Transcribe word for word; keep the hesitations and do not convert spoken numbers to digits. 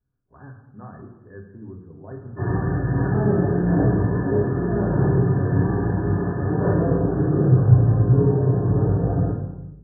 Last night, as he was alighting...